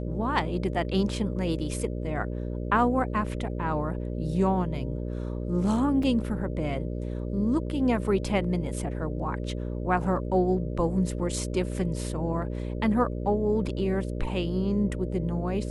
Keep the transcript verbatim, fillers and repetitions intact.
Why did that ancient lady sit there, hour after hour, yawning, longing for her bed, looking every ten minutes at her watch, while her old bones were stiff and sore, and her old ears pained with the noise?